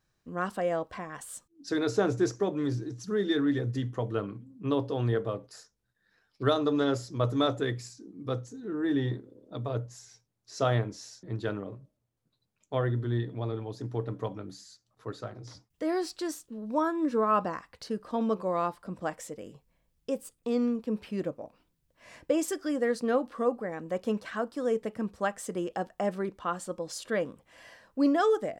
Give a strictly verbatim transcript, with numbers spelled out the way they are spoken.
Raphael Pass. So in a sense, this problem is, it's really, really a deep problem, not only about randomness, mathematics, but really about science in general. Arguably one of the most important problems for science. There's just one drawback to Kolmogorov complexity. It's incomputable. Basically, there's no program that can calculate the complexity of every possible string. We know this